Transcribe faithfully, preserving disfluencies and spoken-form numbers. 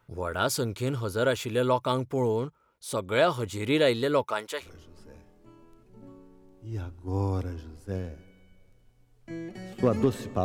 व्हडा संख्येन हजर आशिल्ल्या लोकांक पळोवन सगळ्या हजेरी लायिल्ल्या लोकांच्या